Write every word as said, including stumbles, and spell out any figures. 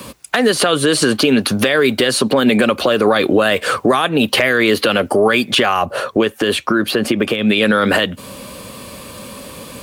I think this tells this is a team that's very disciplined and going to play the right way. Rodney Terry has done a great job with this group since he became the interim head